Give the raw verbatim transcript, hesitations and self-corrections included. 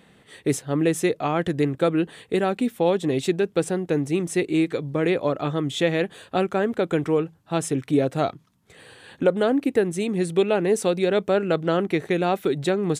इस हमले से आठ दिन कबल इराकी फ़ौज ने शिद्दत पसंद तंजीम से एक बड़े और अहम शहर अल-काइम का कंट्रोल हासिल किया था। लबनान की तंजीम हिजबुल्लाह ने सऊदी अरब पर लबनान के खिलाफ जंग